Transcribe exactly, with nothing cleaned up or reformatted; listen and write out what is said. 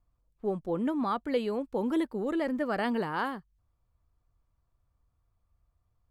உன் பொண்ணும் மாப்பிள்ளையும் பொங்கலுக்கு ஊர்ல இருந்து வர்றாங்களா?